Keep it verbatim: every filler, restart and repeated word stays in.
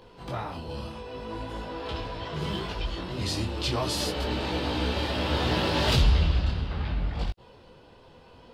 Power. Is it just?